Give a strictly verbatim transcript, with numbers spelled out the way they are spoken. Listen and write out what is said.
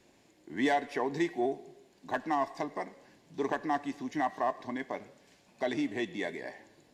We are Chaudhary को घटनास्थल पर दुर्घटना की सूचना प्राप्त होने पर कल ही भेज दिया गया है।